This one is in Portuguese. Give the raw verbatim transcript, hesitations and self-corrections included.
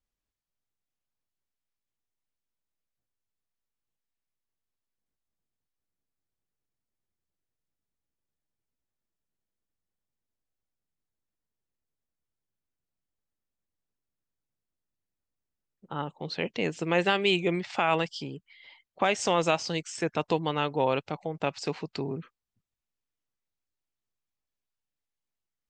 Ah, com certeza. Mas, amiga, me fala aqui, quais são as ações que você está tomando agora para contar para o seu futuro?